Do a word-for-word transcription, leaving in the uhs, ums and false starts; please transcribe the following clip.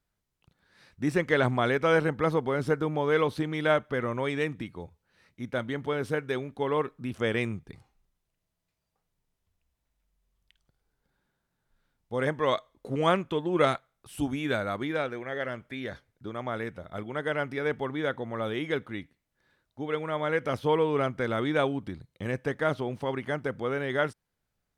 Dicen que las maletas de reemplazo pueden ser de un modelo similar, pero no idéntico. Y también pueden ser de un color diferente. Por ejemplo, ¿cuánto dura su vida, la vida de una garantía de una maleta? Alguna garantía de por vida, como la de Eagle Creek, cubren una maleta solo durante la vida útil. En este caso, un fabricante puede negarse